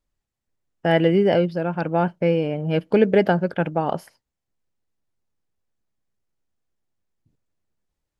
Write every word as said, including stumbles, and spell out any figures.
فلذيذة قوي بصراحة، أربعة كفاية يعني، هي في كل بريد على فكرة أربعة أصلا.